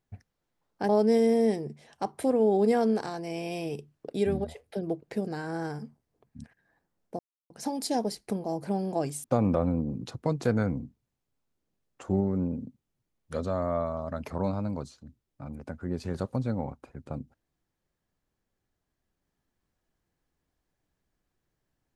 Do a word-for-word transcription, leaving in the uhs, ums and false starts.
아, 저는 앞으로 오 년 안에 이루고 음. 싶은 목표나 성취하고 싶은 거 그런 거 있어. 일단 나는 첫 번째는 좋은 여자랑 결혼하는 거지. 난 일단 그게 제일 첫 번째인 것 같아. 일단